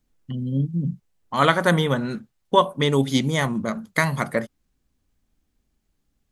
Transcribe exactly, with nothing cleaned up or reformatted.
อืมอ๋อแล้วก็จะมีเหมือนพวกเมนูพรีเมียมแบบกั้งผัดกะทิ